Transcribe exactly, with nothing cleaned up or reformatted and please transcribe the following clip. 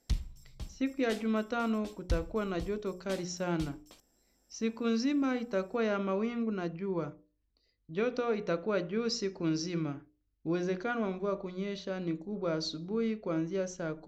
Siku ya Jumatano kutakuwa na joto kali sana. Siku nzima itakuwa ya mawingu na jua. Joto itakuwa juu siku nzima. Uwezekano wa mvua kunyesha ni kubwa asubuhi kuanzia saa